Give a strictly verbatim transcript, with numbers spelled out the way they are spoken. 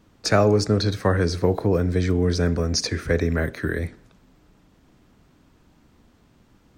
Tell was noted for his vocal and visual resemblance to Freddie Mercury.